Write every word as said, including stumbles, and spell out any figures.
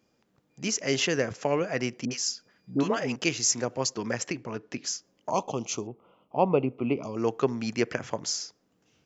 This ensures that foreign entities do not engage in Singapore's domestic politics or control or manipulate our local media platforms.